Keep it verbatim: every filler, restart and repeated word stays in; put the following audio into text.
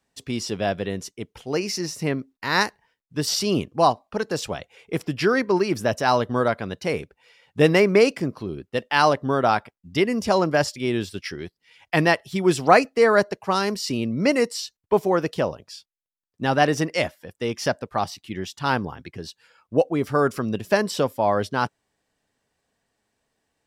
piece of evidence. It places him at the scene. Well, put it this way. If the jury believes that's Alec Murdaugh on the tape, then they may conclude that Alec Murdaugh didn't tell investigators the truth and that he was right there at the crime scene minutes before the killings. Now, that is an if, if they accept the prosecutor's timeline, because what we've heard from the defense so far is not